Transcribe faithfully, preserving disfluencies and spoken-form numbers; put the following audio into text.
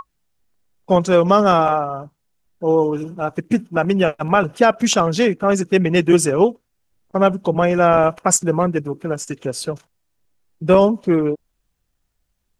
Contrairement à, au, à la pépite Lamine Yamal, qui a pu changer quand ils étaient menés deux zéro. On a vu comment il a facilement débloqué la situation. Donc, euh,